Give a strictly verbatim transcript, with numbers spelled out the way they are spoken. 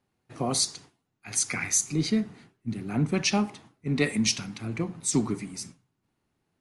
Post als Geistliche in der Landwirtschaft in der Instandhaltung zugewiesen.